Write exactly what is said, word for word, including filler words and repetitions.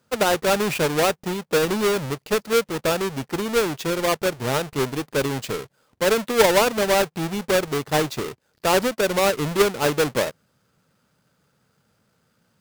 દાયકાની શરૂઆતથી તેણીએ મુખ્યત્વે પોતાની દીકરીને ઉછેરવા પર ધ્યાન કેન્દ્રિત કર્યું છે, પરંતુ અવારનવાર ટીવી પર દેખાય છે, તાજેતરમાં ઇન્ડિયન આઇડલ પર.